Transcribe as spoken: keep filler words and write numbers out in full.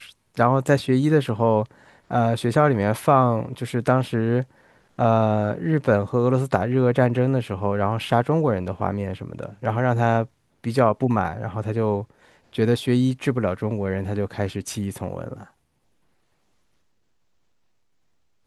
然后在学医的时候，呃，学校里面放就是当时，呃，日本和俄罗斯打日俄战争的时候，然后杀中国人的画面什么的，然后让他比较不满，然后他就觉得学医治不了中国人，他就开始弃医从文了。